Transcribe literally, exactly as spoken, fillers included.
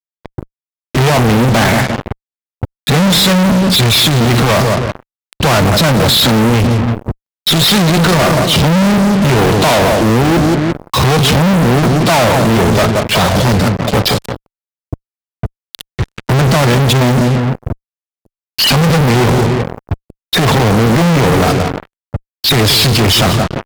你要明白，人生只是一个短暂的生命，只是一个从有到无和从无到有的转换的过程。我们到人间什么都没有，最后我们拥有了这个世界上